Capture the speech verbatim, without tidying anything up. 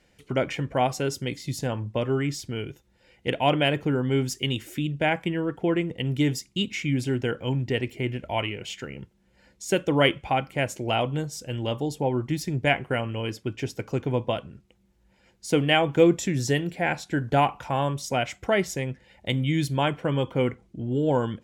The production process makes you sound buttery smooth. It automatically removes any feedback in your recording and gives each user their own dedicated audio stream. Set the right podcast loudness and levels while reducing background noise with just the click of a button. So now go to zencastr dot com slash pricing and use my promo code WARM